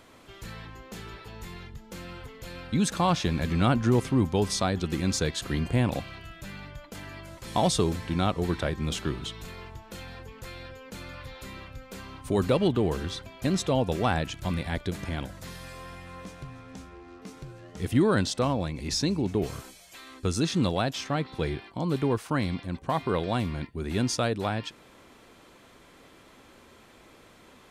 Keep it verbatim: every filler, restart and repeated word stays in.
Use caution and do not drill through both sides of the insect screen panel. Also, do not over-tighten the screws. For double doors, install the latch on the active panel. If you are installing a single door, position the latch strike plate on the door frame in proper alignment with the inside latch